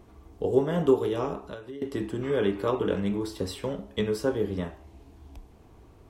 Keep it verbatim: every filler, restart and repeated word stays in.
Romain Doria avait été tenu à l'écart de la négociation et ne savait rien.